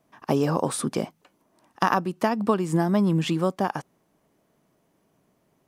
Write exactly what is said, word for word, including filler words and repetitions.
a jeho osude. A aby tak boli znamením života a